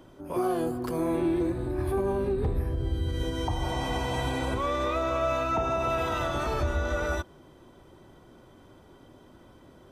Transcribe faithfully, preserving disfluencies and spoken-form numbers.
Welcome home.